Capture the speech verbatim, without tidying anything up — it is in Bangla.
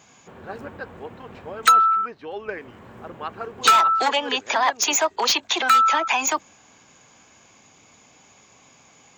ড্রাইভারটা গত ছয় মাস চুলে জল দেয়নি আর মাথার উপরে 오백 미터 앞 시속 오십 킬로미터 단속